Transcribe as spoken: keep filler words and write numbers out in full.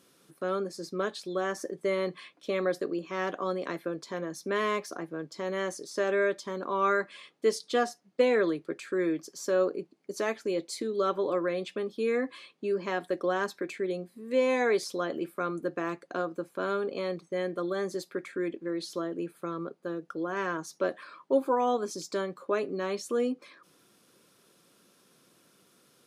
phone. This is much less than cameras that we had on the iPhone ten S Max, iPhone ten S, et cetera, ten R. This just barely protrudes, so it, it's actually a two-level arrangement here. You have the glass protruding very slightly from the back of the phone, and then the lenses protrude very slightly from the glass. But overall, this is done quite nicely.